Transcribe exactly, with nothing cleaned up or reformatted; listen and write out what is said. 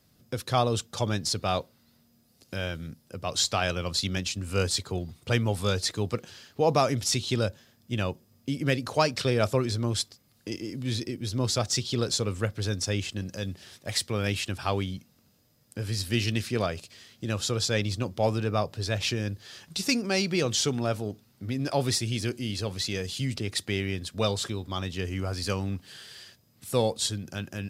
of Carlo's comments about um, about style, and obviously you mentioned vertical, playing more vertical, but what about in particular, you know, he made it quite clear, I thought it was the most, it was it was the most articulate sort of representation and, and explanation of how he, of his vision, if you like, you know, sort of saying he's not bothered about possession. Do you think maybe on some level, I mean, obviously he's a, he's obviously a hugely experienced, well-skilled manager who has his own thoughts and, and,